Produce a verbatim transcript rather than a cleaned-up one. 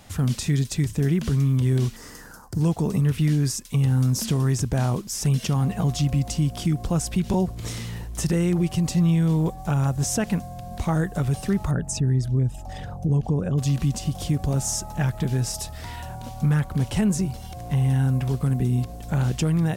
from two to two thirty, bringing you local interviews and stories about Saint John L G B T Q plus people. Today we continue uh, the second part of a three-part series with local L G B T Q plus activist Mac McKenzie, and we're going to be uh, joining that